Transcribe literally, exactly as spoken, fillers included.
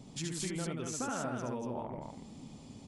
You see none of the signs all along.